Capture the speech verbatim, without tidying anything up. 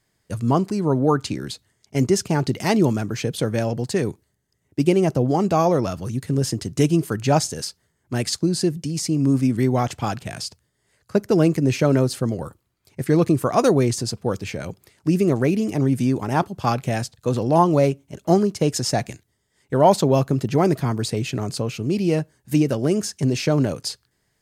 of monthly reward tiers, and discounted annual memberships are available too. Beginning at the one dollar level, you can listen to Digging for Justice, my exclusive D C movie rewatch podcast. Click the link in the show notes for more. If you're looking for other ways to support the show, leaving a rating and review on Apple Podcast goes a long way and only takes a second. You're also welcome to join the conversation on social media via the links in the show notes.